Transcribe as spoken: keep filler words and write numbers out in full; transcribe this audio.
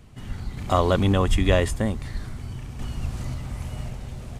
Uh, let me know what you guys think.